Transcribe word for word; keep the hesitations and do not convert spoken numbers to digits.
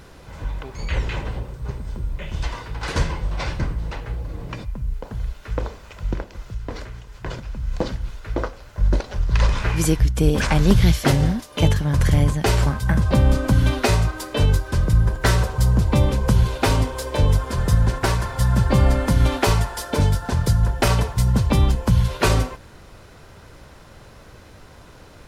Vous écoutez Aligre F M quatre-vingt-treize point un.